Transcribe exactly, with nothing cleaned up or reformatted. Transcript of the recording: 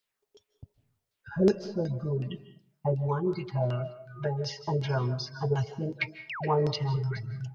Hopes were good. Had one guitar, bass and drums and I think one tambourine.